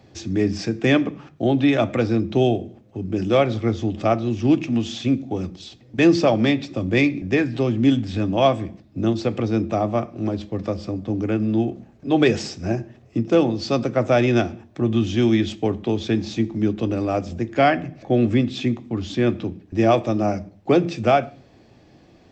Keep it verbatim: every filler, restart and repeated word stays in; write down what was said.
esse mês de setembro, onde apresentou os melhores resultados nos últimos cinco anos. Mensalmente também, desde dois mil e dezenove, não se apresentava uma exportação tão grande no, no mês, né? Então, Santa Catarina produziu e exportou cento e cinco mil toneladas de carne, com vinte e cinco por cento de alta na quantidade